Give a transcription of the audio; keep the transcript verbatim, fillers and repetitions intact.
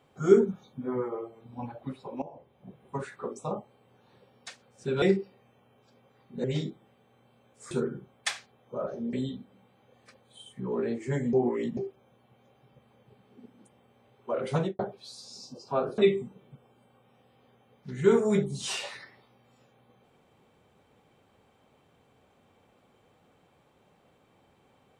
peu de mon accouchement, pourquoi je suis comme ça. C'est vrai, la vie seule, voilà, une vie sur les jeux vidéo. Voilà, j'en dis pas plus, ce sera avec vous. Je vous dis.